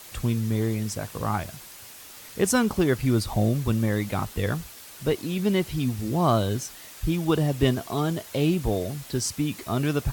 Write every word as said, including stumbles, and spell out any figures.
between Mary and Zechariah. It's unclear if he was home when Mary got there, but even if he was, he would have been unable to speak under the